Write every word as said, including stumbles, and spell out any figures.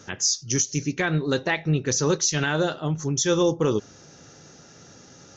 justificant la tècnica seleccionada en funció del producte.